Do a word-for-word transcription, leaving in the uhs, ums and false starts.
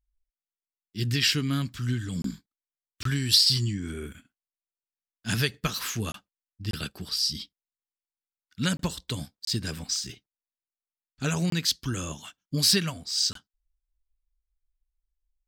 et des chemins plus longs, plus sinueux, avec parfois des raccourcis. L'important, c'est d'avancer. Alors on explore, on s'élance.